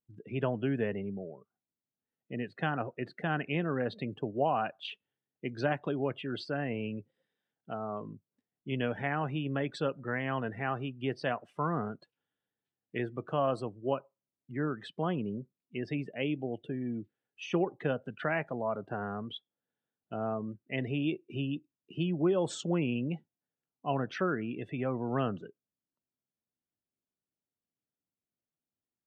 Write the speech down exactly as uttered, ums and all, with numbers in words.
he don't do that anymore. And it's kind of it's kind of interesting to watch exactly what you're saying. Um, you know, how he makes up ground and how he gets out front is because of what you're explaining. Is he's able to shortcut the track a lot of times, um, and he he he will swing on a tree if he overruns it.